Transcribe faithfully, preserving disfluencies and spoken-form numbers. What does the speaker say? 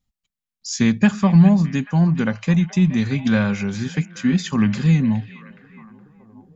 Ces performances dépendent de la qualité des réglages effectués sur le gréement.